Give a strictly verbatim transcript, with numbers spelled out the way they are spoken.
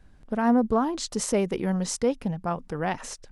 but I'm obliged to say that you're mistaken about the rest.